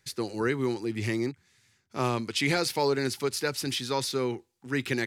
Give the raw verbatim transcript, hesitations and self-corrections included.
Just don't worry, we won't leave you hanging. Um, but she has followed in his footsteps, and she's also reconnected